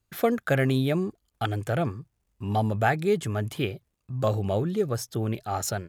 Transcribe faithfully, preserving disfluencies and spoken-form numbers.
refund करणीयम् अनन्तरं मम ब्याग्गेज् मध्ये बहुमौल्यवस्तूनि आसन्